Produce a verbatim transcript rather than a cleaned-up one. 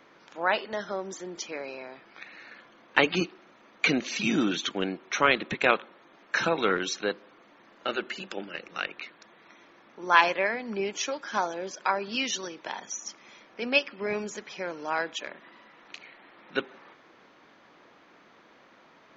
brighten a home's interior? I get confused when trying to pick out colors that other people might like. Lighter, neutral colors are usually best. They make rooms appear larger. The